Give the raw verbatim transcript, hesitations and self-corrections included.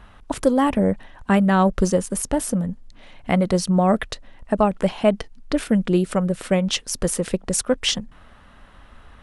Of the latter, I now possess a specimen, and it is marked about the head differently from the French specific description.